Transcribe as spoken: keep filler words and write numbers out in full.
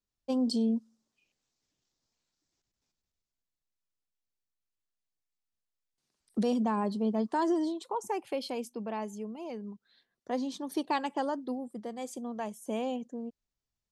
Entendi. Verdade, verdade. Então, às vezes, a gente consegue fechar isso do Brasil mesmo, pra gente não ficar naquela dúvida, né, se não dá certo.